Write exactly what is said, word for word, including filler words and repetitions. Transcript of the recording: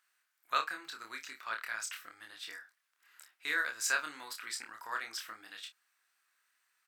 Welcome to the weekly podcast from Minute Year. Here are the seven most recent recordings from Minute.